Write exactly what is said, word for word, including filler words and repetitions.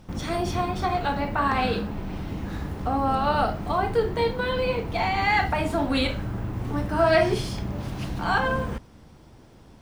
ใช่ใช่ใช่เราได้ไปเออโอ้ยตื่นเต้นมากเลยแกไปสวิต oh my gosh